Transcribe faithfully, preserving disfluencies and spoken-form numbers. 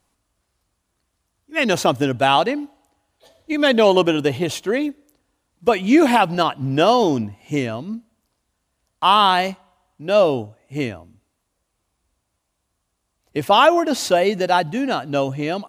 You may know something about him. You may know a little bit of the history, but you have not known him. I know him. If I were to say that I do not know him,